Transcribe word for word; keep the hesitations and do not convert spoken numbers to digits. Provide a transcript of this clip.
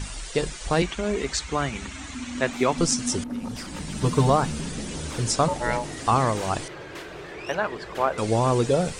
Yet Plato explained that the opposites of things look alike, and somehow are alike, and that was quite a while ago.